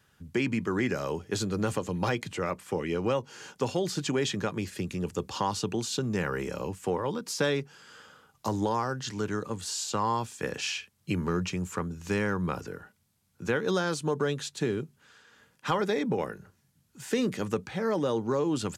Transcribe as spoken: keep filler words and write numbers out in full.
baby burrito isn't enough of a mic drop for you. Well, the whole situation got me thinking of the possible scenario for, let's say, a large litter of sawfish emerging from their mother. They're elasmobranchs too. How are they born? Think of the parallel rows of